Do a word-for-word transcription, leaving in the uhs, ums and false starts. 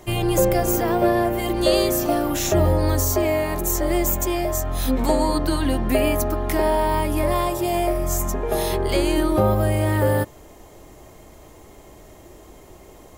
Ты не сказала вернись, я ушел, но сердце здесь. Буду любить, пока я есть. Лиловая